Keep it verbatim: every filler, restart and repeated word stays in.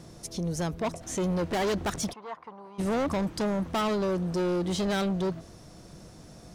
Ce qui nous importe, c'est une période particulière que nous vivons. Quand on parle de, du général de